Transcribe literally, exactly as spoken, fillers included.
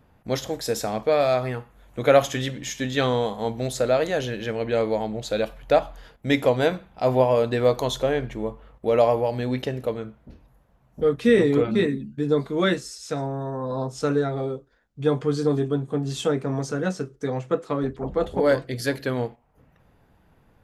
Moi, je trouve que ça sert un peu à rien. Donc alors, je te dis, je te dis un, un bon salariat, j'ai- j'aimerais bien avoir un bon salaire plus tard, mais quand même, avoir euh, des vacances quand même, tu vois. Ou alors avoir mes week-ends quand même. Ok, Donc, ok. euh, Mais donc, ouais, si c'est un, un salaire euh, bien posé dans des bonnes conditions avec un bon salaire, ça te dérange pas de travailler pour le patron, ouais, quoi. exactement.